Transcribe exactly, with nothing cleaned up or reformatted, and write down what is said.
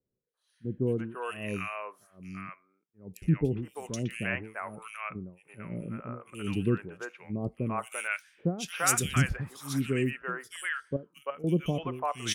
majority, majority of, of um, um, you know, people, you know, people who do bank now who are not, you know, you know uh, uh, an older individual. I'm not going to chastise it. We need to be very clear. But, but older population